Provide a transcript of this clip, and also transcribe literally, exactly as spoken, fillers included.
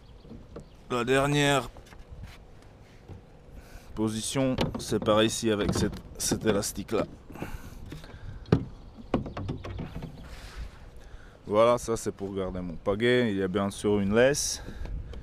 La dernière position, c'est pareil ici avec cette, cet élastique là. Voilà, ça c'est pour garder mon pagaie. Il y a bien sûr une laisse.